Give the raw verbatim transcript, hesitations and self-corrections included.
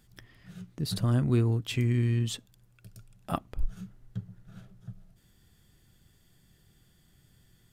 This time we will choose up.